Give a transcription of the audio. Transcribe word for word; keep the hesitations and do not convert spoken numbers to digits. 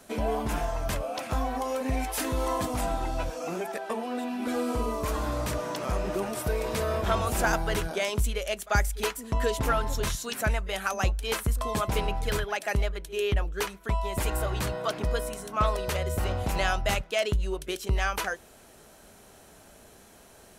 I would hate to, but if they only knew, I'm gonna stay young. I'm on top of the game, see the Xbox kicks, Kush Pro and Switch sweets. I never been high like this. It's cool, I'm finna kill it like I never did. I'm greedy, freaky, and sick, so eating fucking pussies is my only medicine. Now I'm back at it, you a bitch, and now I'm hurt.